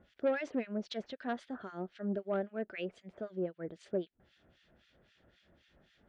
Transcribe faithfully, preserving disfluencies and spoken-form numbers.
Flora's room was just across the hall from the one where Grace and Sylvia were to sleep.